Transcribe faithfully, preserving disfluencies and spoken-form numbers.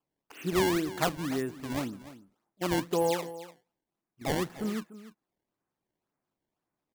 길을 가기 위해서는 오늘 또 말씀